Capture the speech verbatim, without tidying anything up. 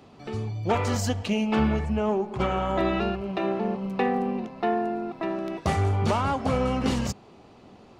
What is a king with no crown? My world is